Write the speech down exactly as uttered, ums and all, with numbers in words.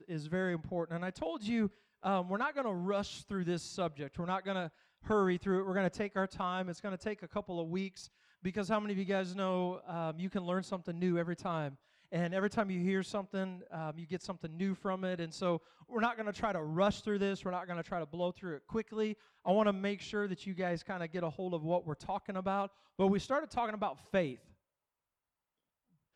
is very important. And I told you um, we're not going to rush through this subject. We're not going to hurry through it. We're going to take our time. It's going to take a couple of weeks because how many of you guys know um, you can learn something new every time? And every time you hear something, um, you get something new from it. And so we're not going to try to rush through this. We're not going to try to blow through it quickly. I want to make sure that you guys kind of get a hold of what we're talking about. But we started talking about faith.